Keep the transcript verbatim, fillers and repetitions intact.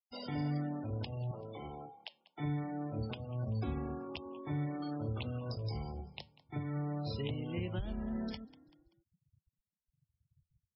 Se levanta